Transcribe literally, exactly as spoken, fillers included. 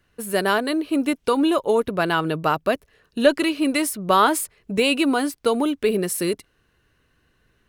زنانَن ہٕنٛدِ توٚملہٕ اوٹ بناونہٕ باپتھ لٔکرِ ہٕنٛدِس بانٛس دیگہِ منٛز توٚمُل پیہنہٕ سۭتۍ۔